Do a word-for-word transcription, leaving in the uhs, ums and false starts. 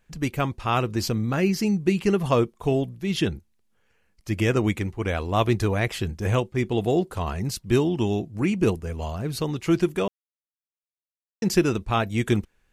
to become part of this amazing beacon of hope called Vision. Together we can put our love into action to help people of all kinds build or rebuild their lives on the truth of God. Consider the part you can